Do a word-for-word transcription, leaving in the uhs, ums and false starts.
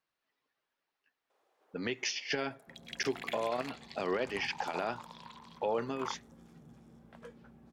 The mixture took on a reddish color, almost